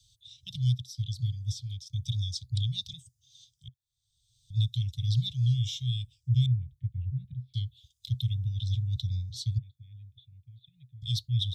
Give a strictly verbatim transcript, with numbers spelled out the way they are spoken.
Это матрица размером восемнадцать на тринадцать миллиметров. Не только размер, но еще и байонет к этой же матрице, который был разработан совместно Olympus и Panasonic и используется